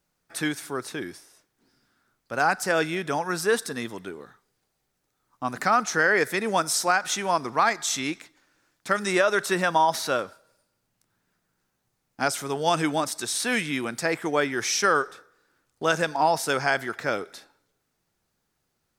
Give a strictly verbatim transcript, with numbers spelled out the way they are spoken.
tooth for a tooth. But I tell you, don't resist an evildoer. On the contrary, if anyone slaps you on the right cheek, turn the other to him also. As for the one who wants to sue you and take away your shirt, let him also have your coat.